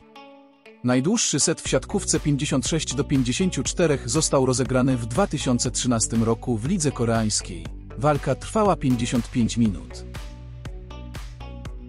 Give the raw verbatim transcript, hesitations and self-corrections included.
Najdłuższy set w siatkówce pięćdziesiąt sześć do pięćdziesięciu czterech został rozegrany w dwa tysiące trzynastym roku w lidze koreańskiej. Walka trwała pięćdziesiąt pięć minut.